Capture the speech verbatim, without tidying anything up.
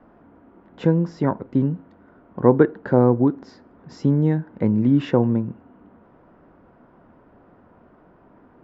Chng Seok Tin, Robet Carr Woods Senior and Lee Shao Meng